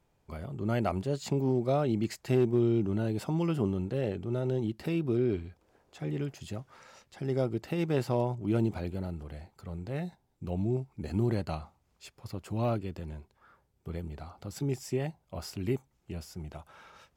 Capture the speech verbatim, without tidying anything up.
누나의 남자친구가 이 믹스테이프를 누나에게 선물로 줬는데 누나는 이 테이프를 찰리를 주죠. 찰리가 그 테이프에서 우연히 발견한 노래, 그런데 너무 내 노래다 싶어서 좋아하게 되는 노래입니다. 더 스미스의 Asleep 이었습니다.